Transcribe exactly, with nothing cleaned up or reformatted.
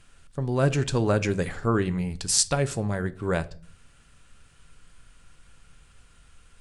From ledger to ledger they hurry me to stifle my regret.